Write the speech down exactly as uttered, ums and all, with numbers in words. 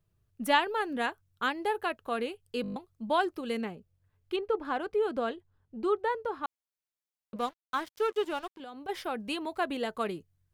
জার্মানরা undercut করে এবং বল তুলে নেয়, কিন্তু ভারতীয় দল দুর্দান্ত হাওয়ায় এবং আশ্চর্যজনক লম্বা শট দিয়ে মোকাবিলা করে।